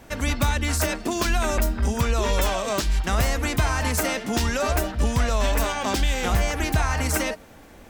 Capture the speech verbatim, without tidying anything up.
Everybody say pull up, pull up. Now everybody say pull up, pull up. Now everybody say